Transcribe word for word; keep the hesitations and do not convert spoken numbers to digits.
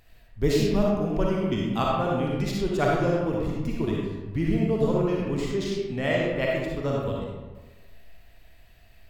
বেশিরভাগ কোম্পানিগুলি আপনার নির্দিষ্ট চাহিদার উপর ভিত্তি করে বিভিন্ন ধরনের বৈশ্লেষিক ন্যায় প্যাকেজ প্রদান করে।